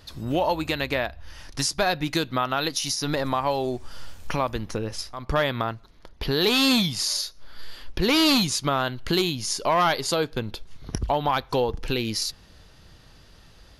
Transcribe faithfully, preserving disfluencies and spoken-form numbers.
What are we gonna get? This better be good, man. I literally submitted my whole club into this. I'm praying, man. Please, please, man, please. All right, it's opened. Oh my God, please.